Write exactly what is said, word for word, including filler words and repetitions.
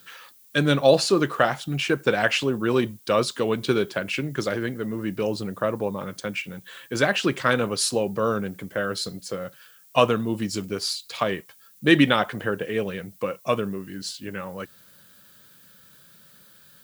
And then also the craftsmanship that actually really does go into the tension, because I think the movie builds an incredible amount of tension and is actually kind of a slow burn in comparison to other movies of this type. Maybe not compared to Alien, but other movies, you know, like